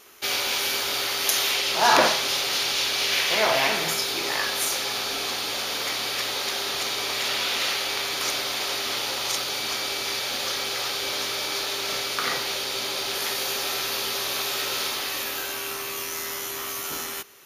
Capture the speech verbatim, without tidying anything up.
Well, clearly I missed a few mats.